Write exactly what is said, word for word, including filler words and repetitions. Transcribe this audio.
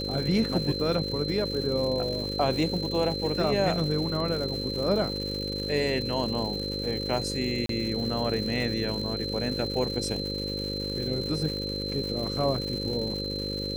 ¿A diez computadoras por día, pero...? A diez computadoras por día... ¿Menos de una hora la computadora? Eh, no, no. Eh, casi una hora y media, una hora y cuarenta por P C. Pero entonces, ¿qué trabajabas tipo